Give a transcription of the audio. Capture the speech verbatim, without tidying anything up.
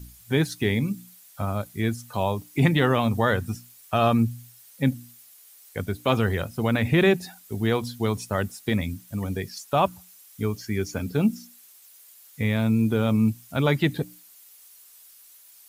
this game uh, is called In Your Own Words. Um, and got this buzzer here. So when I hit it, the wheels will start spinning. And when they stop, you'll see a sentence. And um, I'd like you to